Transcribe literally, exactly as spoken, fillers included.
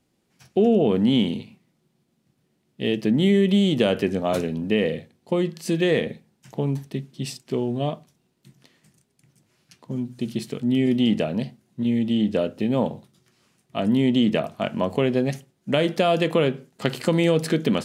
O に、えーと、ニューリーダーっていうのがあるんで、こいつでコンテキストが、コンテキスト、ニューリーダーね。ニューリーダーっていうのを、あ、ニューリーダー。はい。まあこれでね、ライターでこれ書き込みを作ってます。